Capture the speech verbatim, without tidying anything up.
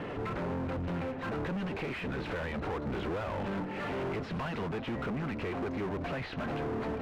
Communication is very important as well. It's vital that you communicate with your replacement.